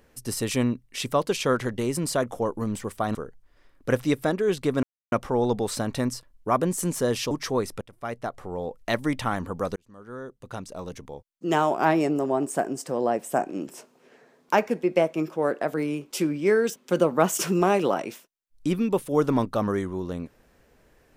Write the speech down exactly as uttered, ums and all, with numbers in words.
decision, she felt assured her days inside courtrooms were fine for her. But if the offender is given a parolable sentence, Robinson says she'll have no choice but to fight that parole every time her brother's murderer becomes eligible. Now I am the one sentenced to a life sentence. I could be back in court every two years for the rest of my life. Even before the Montgomery ruling,